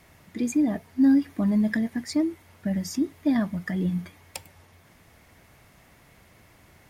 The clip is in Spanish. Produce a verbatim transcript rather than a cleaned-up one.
Electricidad no disponen de calefacción, pero sí de agua caliente.